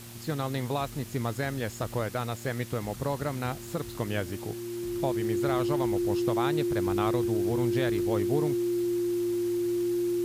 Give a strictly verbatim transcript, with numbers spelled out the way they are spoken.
nacionalnim vlasnicima zemlje sa koje danas emitujemo program na srpskom jeziku. Ovim izražavamo poštovanje prema narodu Vurundjeri Voj Vurung